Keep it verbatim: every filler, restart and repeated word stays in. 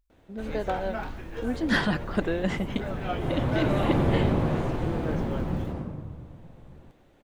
근데 나는 울진 않았거든.